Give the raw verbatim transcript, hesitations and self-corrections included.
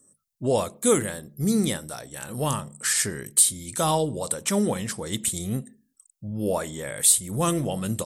我个人明年的愿望是提高我的中文水平，我也希望我们的